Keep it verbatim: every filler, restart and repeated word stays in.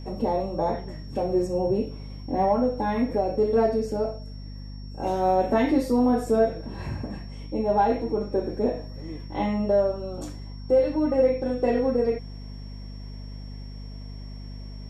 I'm carrying back from this movie. And I want to thank uh, Dilraju sir. Uh, thank you so much, sir, in the vibe கொடுத்ததுக்கு. And um, Telugu director, Telugu director.